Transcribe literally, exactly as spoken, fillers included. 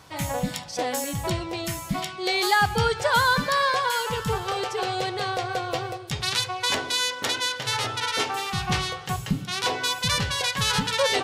স্বামী তুমি লীলা বুঝো মন বুঝো না।